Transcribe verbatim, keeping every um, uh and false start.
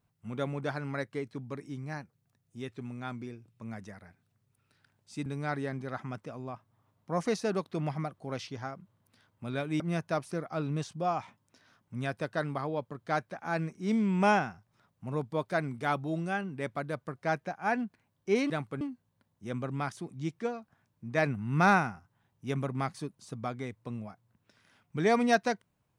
Mudah-mudahan mereka itu beringat, iaitu mengambil pengajaran. Si dengar yang dirahmati Allah, Profesor Doktor Muhammad Quraish Shihab melalui tafsir Al-Misbah menyatakan bahawa perkataan imma merupakan gabungan daripada perkataan in yang pen yang bermaksud jika dan ma yang bermaksud sebagai penguat. Beliau menyatakan